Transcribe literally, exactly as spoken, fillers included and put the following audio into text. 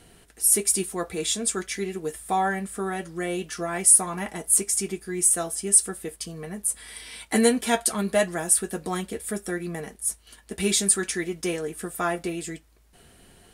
sixty-four patients were treated with far infrared ray dry sauna at sixty degrees Celsius for fifteen minutes, and then kept on bed rest with a blanket for thirty minutes. The patients were treated daily for five days,